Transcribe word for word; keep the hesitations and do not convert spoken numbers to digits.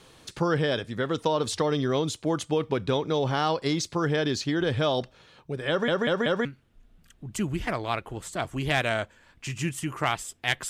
Per Head. If you've ever thought of starting your own sports book but don't know how, Ace Per Head is here to help with every, every, every, every. Dude, we had a lot of cool stuff. We had a Jujutsu Cross X